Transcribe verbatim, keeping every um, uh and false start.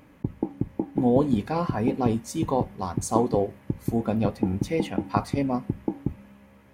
我依家喺荔枝角蘭秀道，附近有停車場泊車嗎